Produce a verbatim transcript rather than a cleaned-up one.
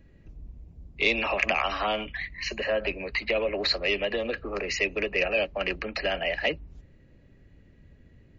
in hordhac ahaan saddexda degmo tijaabo lagu sameeyo maadaama markii horeysay gobolada dagaalada aqoon ee Puntland ay ahayd